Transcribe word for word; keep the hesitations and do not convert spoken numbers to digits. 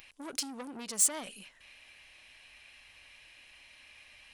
What do you want me to say?